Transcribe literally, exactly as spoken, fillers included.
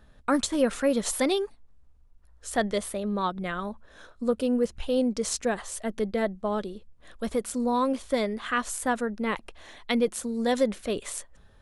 "Aren't they afraid of sinning?" said the same mob now, looking with pained distress at the dead body, with its long, thin, half-severed neck and its livid face.